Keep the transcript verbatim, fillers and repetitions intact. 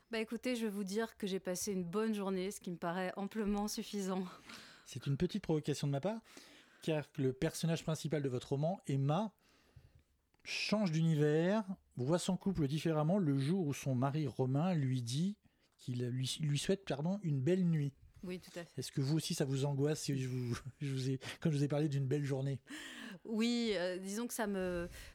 Bah écoutez, je vais vous dire que j'ai passé une bonne journée, ce qui me paraît amplement suffisant. C'est une petite provocation de ma part, car le personnage principal de votre roman, Emma, change d'univers, voit son couple différemment le jour où son mari Romain lui dit qu'il lui, lui souhaite pardon, une belle nuit. Oui, tout à fait. Est-ce que vous aussi, ça vous angoisse si je vous, je vous ai, quand je vous ai parlé d'une belle journée ? Oui, euh, disons que ça me,